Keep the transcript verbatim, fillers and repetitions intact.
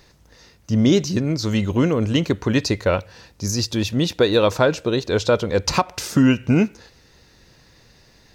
Die Medien sowie grüne und linke Politiker, die sich durch mich bei ihrer Falschberichterstattung ertappt fühlten,